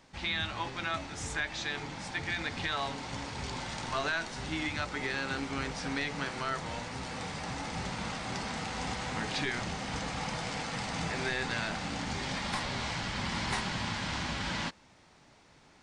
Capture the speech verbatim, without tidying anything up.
Can open up the section, stick it in the kiln. While that's heating up again, I'm going to make my marble or two, and then uh,